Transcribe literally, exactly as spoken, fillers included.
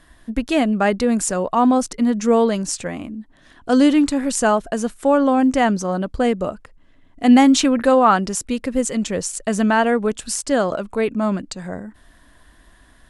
Begin by doing so almost in a drolling strain, alluding to herself as a forlorn damsel in a playbook, and then she would go on to speak of his interests as a matter which was still of great moment to her.